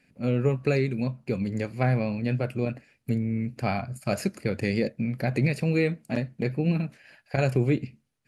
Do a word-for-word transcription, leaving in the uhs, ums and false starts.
ờ, role play đúng không? Kiểu mình nhập vai vào nhân vật luôn, mình thỏa thỏa sức kiểu thể hiện cá tính ở trong game. Đấy, đấy cũng khá là thú vị.